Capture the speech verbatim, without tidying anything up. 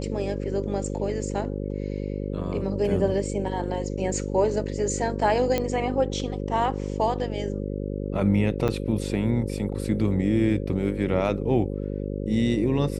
de manhã, fiz algumas coisas, sabe? Dei Ah, uma organizada entendo. assim na- nas minhas coisas. Eu preciso sentar e organizar minha rotina, que tá foda mesmo. A minha tá, tipo, sem, sem conseguir dormir, tô meio virado. Ou, e o lance